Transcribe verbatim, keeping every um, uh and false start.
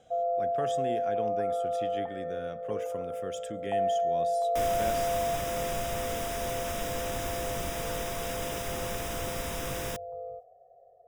Like personally, I don't think strategically the approach from the first two games was the best.